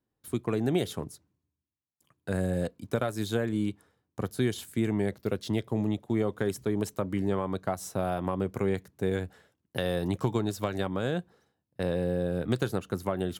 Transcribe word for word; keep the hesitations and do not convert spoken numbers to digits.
twój kolejny miesiąc. I teraz jeżeli pracujesz w firmie, która ci nie komunikuje, ok, stoimy stabilnie, mamy kasę, mamy projekty, nikogo nie zwalniamy. My też na przykład zwalnialiśmy